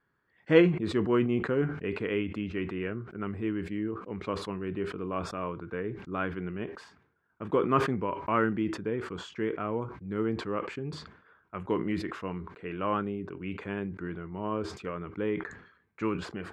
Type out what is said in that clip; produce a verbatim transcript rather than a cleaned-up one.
Hey, it's your boy Nico, aka D J D M, and I'm here with you on Plus One Radio for the last hour of the day, live in the mix. I've got nothing but R and B today for a straight hour, no interruptions. I've got music from Kehlani, The Weeknd, Bruno Mars, Tiana Blake, Jorja Smith